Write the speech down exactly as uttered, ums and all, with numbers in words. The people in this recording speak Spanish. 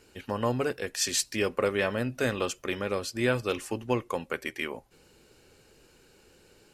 El mismo nombre existió previamente en los primeros días del fútbol competitivo.